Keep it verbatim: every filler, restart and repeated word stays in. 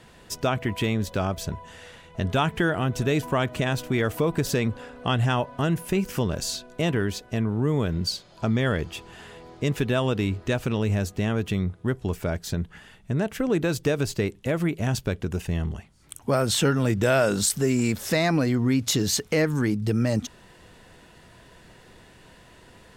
It's Doctor James Dobson. And Doctor, on today's broadcast, we are focusing on how unfaithfulness enters and ruins a marriage. Infidelity definitely has damaging ripple effects, and, and that truly does devastate every aspect of the family. Well, it certainly does. The family reaches every dimension.